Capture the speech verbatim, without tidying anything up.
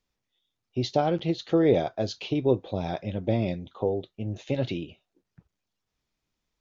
He started his career as keyboard player in a band called Infinity.